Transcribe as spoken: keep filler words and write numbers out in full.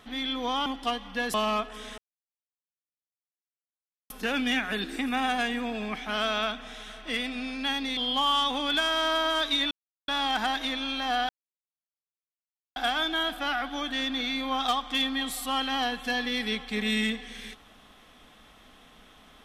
بالمقدس استمع لما يوحى إنني الله لا إله إلا أنا فاعبدني وأقم الصلاة لذكري